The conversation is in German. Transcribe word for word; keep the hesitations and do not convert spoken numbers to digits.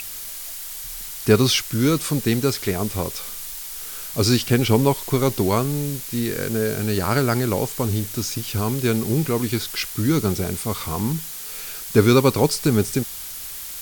der das spürt, von dem, der es gelernt hat. Also ich kenne schon noch Kuratoren, die eine, eine jahrelange Laufbahn hinter sich haben, die ein unglaubliches Gespür ganz einfach haben. Der wird aber trotzdem, wenn es dem